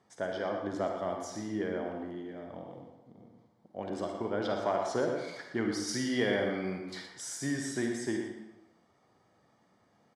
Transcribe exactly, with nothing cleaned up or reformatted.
stagiaires, les apprentis, euh, on, les, on, on les encourage à faire ça. Il y a aussi, euh, si c'est...